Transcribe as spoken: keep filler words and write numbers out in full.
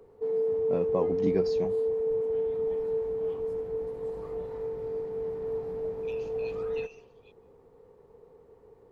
euh, par obligation.